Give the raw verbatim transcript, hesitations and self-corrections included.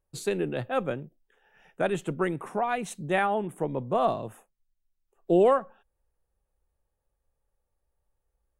ascend into heaven, that is to bring Christ down from above, or